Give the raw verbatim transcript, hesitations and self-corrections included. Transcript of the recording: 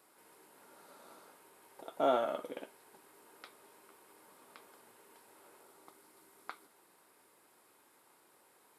Uh, okay.